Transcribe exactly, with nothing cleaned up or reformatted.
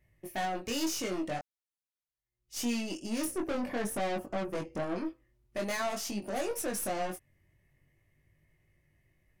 foundation does. She used to think herself a victim, but now she blames herself